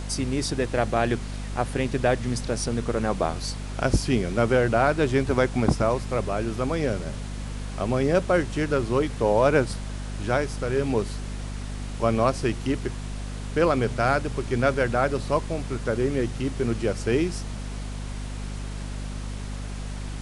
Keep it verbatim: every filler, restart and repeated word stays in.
esse início de trabalho à frente da administração de Coronel Barros? Assim, na verdade a gente vai começar os trabalhos amanhã, né? Amanhã, a partir das oito horas, já estaremos com a nossa equipe pela metade, porque na verdade eu só completarei minha equipe no dia seis.